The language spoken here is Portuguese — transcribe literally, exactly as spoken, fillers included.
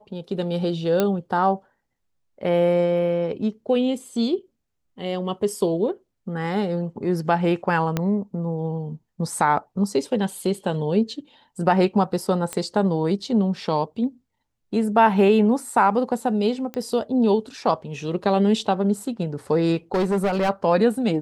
aqui da minha região e tal. É, e conheci é, uma pessoa, né? Eu, eu esbarrei com ela num, no, no sábado, não sei se foi na sexta-noite, esbarrei com uma pessoa na sexta-noite num shopping, e esbarrei no sábado com essa mesma pessoa em outro shopping. Juro que ela não estava me seguindo, foi coisas aleatórias mesmo.